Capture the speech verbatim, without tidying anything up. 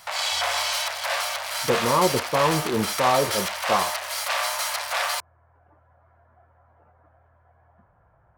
But now the sounds inside had stopped.